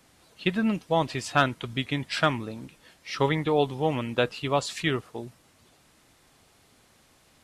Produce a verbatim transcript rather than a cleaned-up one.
He didn't want his hand to begin trembling, showing the old woman that he was fearful.